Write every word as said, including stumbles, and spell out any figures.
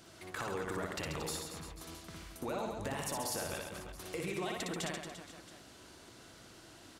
Colored rectangles. Well, that's all seven. If you'd like to protect...